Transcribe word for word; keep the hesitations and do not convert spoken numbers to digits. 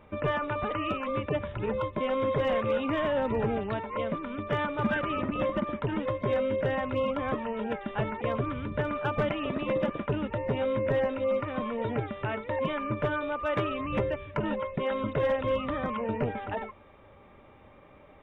అత్యంతమపరిమిత దృశ్యంతమిహము అత్యంతమపరిమిత దృశ్యంతమిహము అత్యంతం అపరిమిత దృశ్యంతమిహము అత్యంతమపరిమిత దృశ్యంతమిహము